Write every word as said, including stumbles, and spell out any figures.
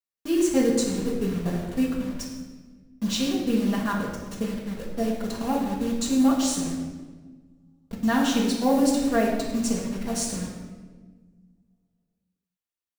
These hitherto had been very frequent, and she had been in the habit of thinking that they could hardly be too much so. But now she was almost afraid to continue the custom.